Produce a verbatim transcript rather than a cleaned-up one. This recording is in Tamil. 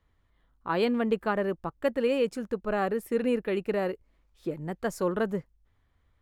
அயன் வண்டிக்காரரு பக்கத்திலேயே எச்சில் துப்புறாரு, சிறுநீர் கழிக்கிறாரு, என்னத்த சொல்றது.